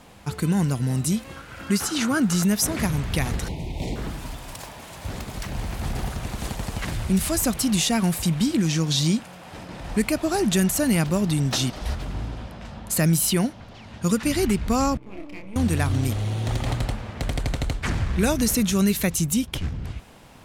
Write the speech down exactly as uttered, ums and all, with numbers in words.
Embarquement en Normandie, le six juin dix-neuf cent quarante-quatre. Une fois sorti du char amphibie le jour J, le caporal Johnson est à bord d'une Jeep. Sa mission ? Repérer des ports pour le camion de l'armée. Lors de cette journée fatidique,